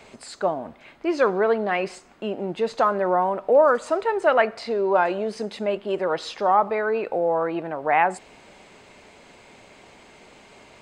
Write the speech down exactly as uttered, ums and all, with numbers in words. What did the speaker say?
scone. These are really nice eaten just on their own, or sometimes I like to uh, use them to make either a strawberry or even a raspberry.